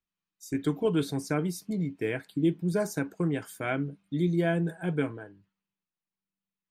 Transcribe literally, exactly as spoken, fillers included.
C'est au cours de son service militaire qu'il épousa sa première femme, Liliane Habermann.